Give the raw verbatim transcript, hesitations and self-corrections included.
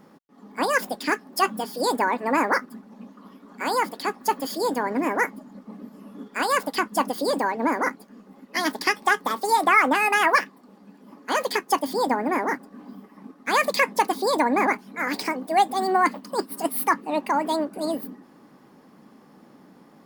I have to catch up to Theodore no matter what. I have to catch up to Theodore no matter what. I have to catch up to Theodore no matter what. I have to catch up to Theodore no matter what. I have to catch up to Theodore no matter what. I have to catch up to Theodore no matter what. Oh, I can't do it anymore. Please just stop the recording, please.